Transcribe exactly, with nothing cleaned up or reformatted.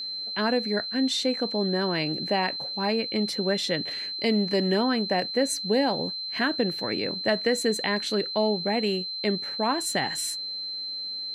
out of your unshakable knowing, that quiet intuition, and the knowing that this will happen for you, that this is actually already in process.